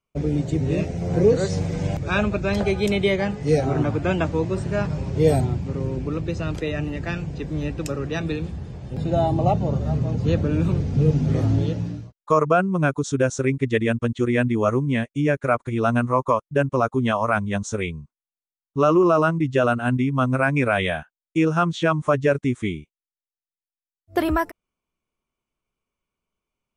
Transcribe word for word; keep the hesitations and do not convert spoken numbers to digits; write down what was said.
beli chip ya. Terus kan pertanyaan kayak gini dia kan, yeah. baru aku tahu nggak fokus kah? Iya. Yeah. Baru berlebih sampai anunya kan, chipnya itu baru diambil. Sudah melapor? Iya belum. Belum. belum. Ya. Korban mengaku sudah sering kejadian pencurian di warungnya, ia kerap kehilangan rokok, dan pelakunya orang yang sering lalu lalang di Jalan Andi Mangerangi Raya. Ilham Syam, Fajar T V. Terima kasih.